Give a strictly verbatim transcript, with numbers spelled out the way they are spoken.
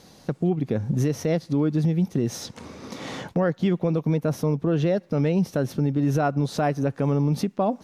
pública, dezessete de oito de dois mil e vinte e três. Um arquivo com a documentação do projeto também está disponibilizado no site da Câmara Municipal.